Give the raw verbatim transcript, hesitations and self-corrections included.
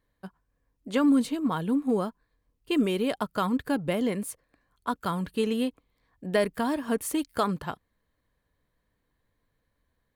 جب مجھے معلوم ہوا کہ میرے اکاؤنٹ کا بیلنس اکاؤنٹ کے لیے درکار حد سے کم تھا۔